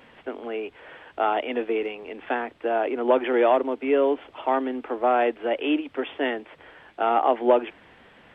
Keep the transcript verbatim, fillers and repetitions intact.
constantly uh, innovating. In fact, uh, you know, luxury automobiles, Harman provides uh, eighty percent uh, of luxury